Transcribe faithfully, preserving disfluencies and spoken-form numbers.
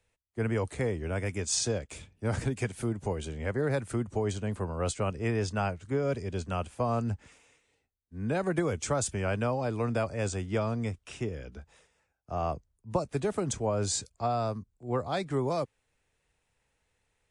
going to be okay. You're not going to get sick. You're not going to get food poisoning. Have you ever had food poisoning from a restaurant? It is not good. It is not fun. Never do it. Trust me. I know. I learned that as a young kid. Uh, but the difference was um, where I grew up,